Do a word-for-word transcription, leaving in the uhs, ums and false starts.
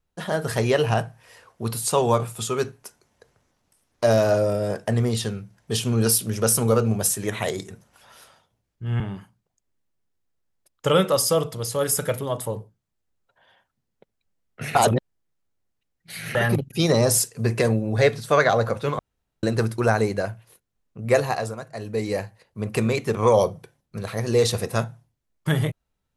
احنا نتخيلها وتتصور في صورة آه انيميشن، مش بس مش بس مجرد ممثلين حقيقيين. امم ترى انت اتأثرت، بس هو لسه كرتون اطفال. بعدين يعني. فكرة في ناس ب- كان وهي بتتفرج على كرتون اللي انت بتقول عليه ده، جالها ازمات قلبية من كمية الرعب من الحاجات اللي هي شافتها.